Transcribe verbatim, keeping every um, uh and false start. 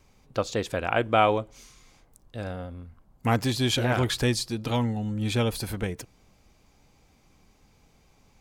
dat steeds verder uitbouwen. Um, maar het is dus ja. eigenlijk steeds de drang om jezelf te verbeteren.